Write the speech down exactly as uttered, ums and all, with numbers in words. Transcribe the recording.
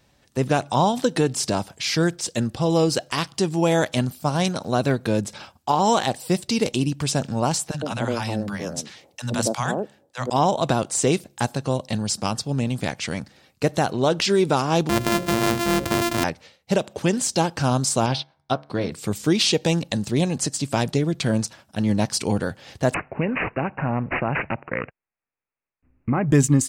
They've got all the good stuff, shirts and polos, activewear, and fine leather goods, all at fifty to eighty percent less than other high-end brands. And the best part? They're all about safe, ethical, and responsible manufacturing. Get that luxury vibe. Hit up quince.com slash upgrade for free shipping and three sixty-five day returns on your next order. That's quince.com slash upgrade. My business